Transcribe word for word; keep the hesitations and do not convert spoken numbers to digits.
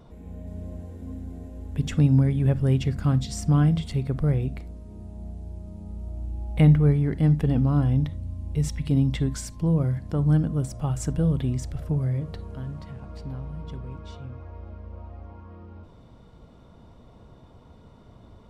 between where you have laid your conscious mind to take a break and where your infinite mind is beginning to explore the limitless possibilities before it. Untapped knowledge awaits you.